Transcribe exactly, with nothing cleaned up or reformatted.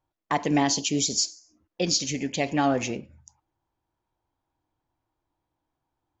at the Massachusetts Institute of Technology.